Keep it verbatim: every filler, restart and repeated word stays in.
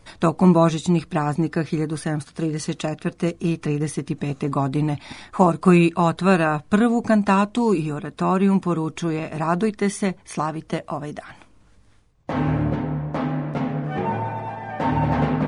tokom božićnih praznika hiljadu sedamsto trideset četvrte i trideset pete. godine. Hor koji otvara prvu kantatu i oratorijum poručuje: radujte se, slavite ovaj dan.